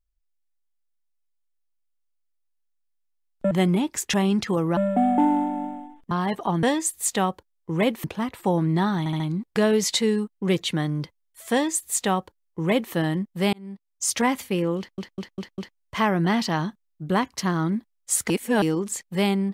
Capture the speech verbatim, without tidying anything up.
The next train to arrive on first stop, Redfern Platform nine, goes to Richmond. First stop, Redfern, then Strathfield, Parramatta, Blacktown, Skifffields, then